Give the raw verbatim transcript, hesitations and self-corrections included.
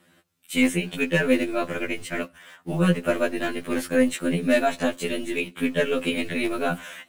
చేసి ట్విట్టర్ వేదికగా ప్రకటించాడు. ఉగాది పర్వదినాన్ని పురస్కరించుకుని మెగాస్టార్ చిరంజీవి ట్విట్టర్లోకి ఎంట్రీ ఇవ్వగా